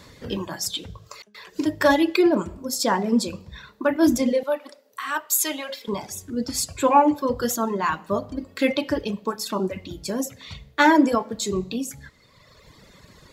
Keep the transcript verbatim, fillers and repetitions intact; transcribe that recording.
industry. The curriculum was challenging but was delivered with absolute finesse, with a strong focus on lab work, with critical inputs from the teachers and the opportunities